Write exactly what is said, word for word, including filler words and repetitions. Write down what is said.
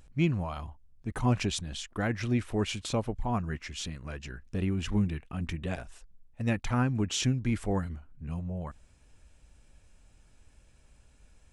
Meanwhile, the consciousness gradually forced itself upon Richard Saint Leger that he was wounded unto death, and that time would soon be for him no more.